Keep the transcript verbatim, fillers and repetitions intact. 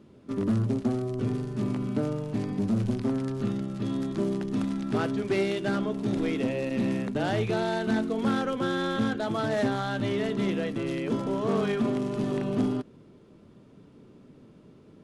Matumbe damo kuwede daiga na komaroma dama ya ni ni ni ni